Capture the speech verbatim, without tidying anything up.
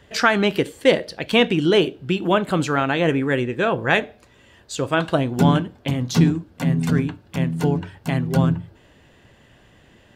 Try and make it fit. I can't be late. Beat one comes around, I gotta be ready to go, right? So if I'm playing one and two and three and four and one